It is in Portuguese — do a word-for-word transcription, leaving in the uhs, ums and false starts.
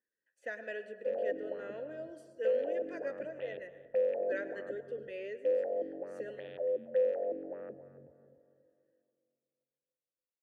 Se a arma era de brinquedo ou não, eu, eu não ia pagar pra ver, né? Grávida de oito meses, se eu não...